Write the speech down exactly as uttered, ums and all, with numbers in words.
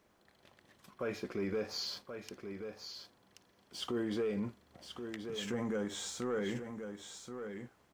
basically this, basically this screws in, screws in, the string goes through, string goes through.